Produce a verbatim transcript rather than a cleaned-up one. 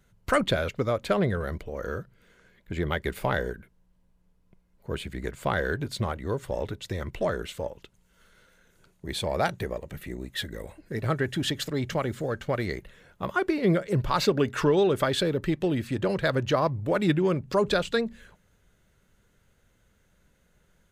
protest without telling your employer, because you might get fired. Of course, if you get fired, it's not your fault, it's the employer's fault. We saw that develop a few weeks ago. eight hundred, two six three, two four two eight. Am I being impossibly cruel if I say to people, if you don't have a job, what are you doing protesting?